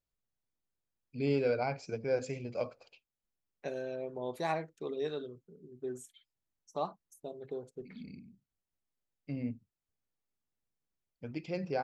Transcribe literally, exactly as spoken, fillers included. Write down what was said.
ليه؟ ده بالعكس، ده كده سهلت اكتر. آه ما هو في حاجات قليلة اللي بالبذر. صح؟ استنى كده افتكر. امم اديك هنت